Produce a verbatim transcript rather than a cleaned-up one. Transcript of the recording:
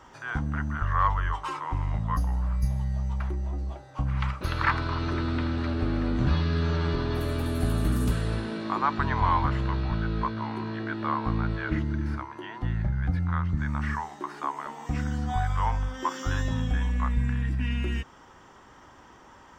Приближал ее к сонму богов. Она понимала, что будет потом, не питала надежды и сомнений, ведь каждый нашел бы самый лучший свой дом в последний день Помпеи.